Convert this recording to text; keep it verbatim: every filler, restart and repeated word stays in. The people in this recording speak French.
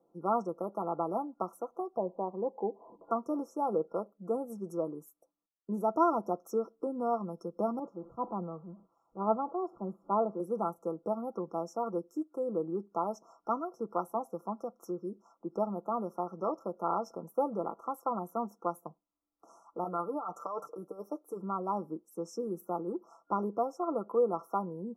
Rivage de tête à la baleine par certains pêcheurs locaux qui sont qualifiés à l'époque d'individualistes. Mis à part la capture énorme que permettent les trappes à morue, leur avantage principal réside dans ce qu'elles permettent aux pêcheurs de quitter le lieu de pêche pendant que les poissons se font capturer, lui permettant de faire d'autres tâches comme celle de la transformation du poisson. La morue, entre autres, était effectivement lavée, séchée et salée par les pêcheurs locaux et leurs familles